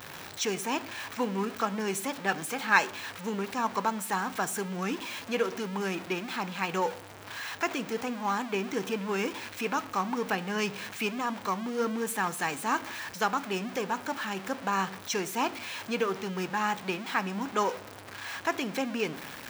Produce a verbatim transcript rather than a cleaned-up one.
Trời rét, vùng núi có nơi rét đậm rét hại, vùng núi cao có băng giá và sương muối, nhiệt độ từ mười đến hai mươi hai độ. Các tỉnh từ Thanh Hóa đến Thừa Thiên Huế, phía Bắc có mưa vài nơi, phía Nam có mưa, mưa rào rải rác, gió Bắc đến Tây Bắc cấp hai, cấp ba, trời rét, nhiệt độ từ mười ba đến hai mươi mốt độ. Các tỉnh ven biển,